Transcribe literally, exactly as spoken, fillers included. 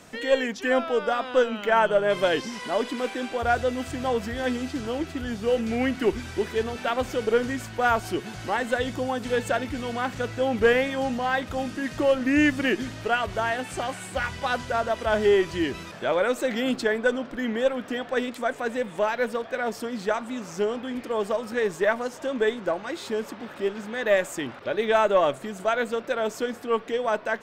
Aquele tempo da pancada, né, velho? Na última temporada, no finalzinho, a gente não utilizou muito, porque não tava sobrando espaço. Mas aí, com um adversário que não marca tão bem, o Maicon ficou livre pra dar essa sapatada pra rede. E agora é o seguinte, ainda no primeiro tempo a gente vai fazer várias alterações já visando entrosar os reservas também, dar uma chance porque eles merecem. Tá ligado, ó? Fiz várias alterações, troquei o ataque